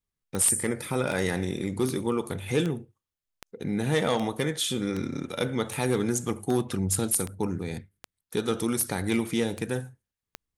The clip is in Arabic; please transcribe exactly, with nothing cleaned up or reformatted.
بس كانت حلقة يعني الجزء كله كان حلو. النهاية أو ما كانتش ال- أجمد حاجة بالنسبة لقوة المسلسل كله يعني. تقدر تقول استعجلوا فيها كده.